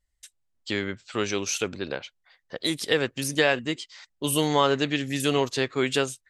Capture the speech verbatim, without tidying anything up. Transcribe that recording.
gibi bir proje oluşturabilirler. Yani ilk evet biz geldik, uzun vadede bir vizyon ortaya koyacağız